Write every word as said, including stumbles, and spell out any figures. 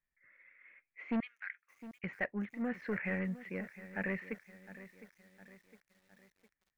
Sin embargo, esta última sugerencia parece